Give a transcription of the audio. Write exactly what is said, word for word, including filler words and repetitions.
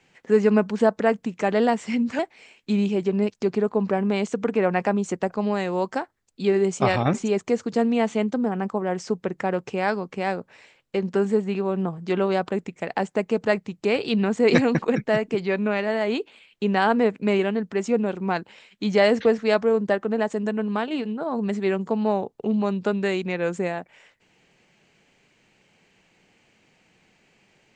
Entonces yo me puse a practicar el acento y dije, yo, ne- yo quiero comprarme esto porque era una camiseta como de Boca. Y yo decía, Ajá. si es que escuchan mi acento, me van a cobrar súper caro. ¿Qué hago? ¿Qué hago? Entonces digo, no, yo lo voy a practicar. Hasta que practiqué y no se dieron cuenta de que yo no era de ahí y nada, me, me dieron el precio normal. Y ya después fui a preguntar con el acento normal y no, me subieron como un montón de dinero. O sea,